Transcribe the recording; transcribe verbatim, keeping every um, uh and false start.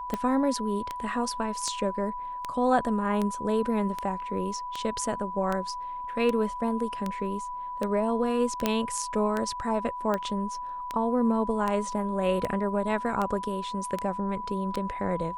The farmer's wheat, the housewife's sugar, coal at the mines, labor in the factories, ships at the wharves, trade with friendly countries, the railways, banks, stores, private fortunes, all were mobilized and laid under whatever obligations the government deemed imperative.